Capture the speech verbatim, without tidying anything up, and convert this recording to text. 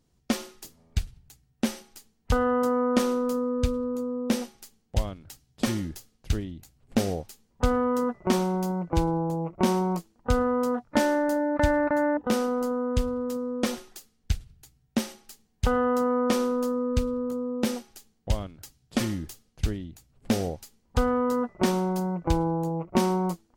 One, two, three, four. One, two, three, four.